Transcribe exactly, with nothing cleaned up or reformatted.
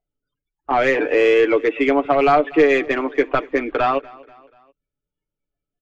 A ver, eh, lo que sí que hemos hablado es que tenemos que estar centrados